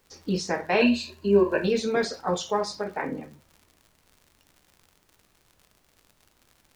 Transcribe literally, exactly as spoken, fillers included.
i serveis i organismes als quals pertanyen.